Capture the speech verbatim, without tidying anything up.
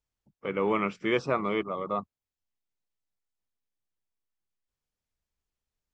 Pero bueno, estoy deseando ir, la verdad.